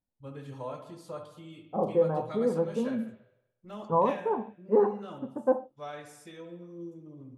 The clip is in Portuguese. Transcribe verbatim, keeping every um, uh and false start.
Banda de rock, só que quem vai tocar vai ser o Alternativa, meu sim? chefe. Não, é, Nossa! não, vai ser um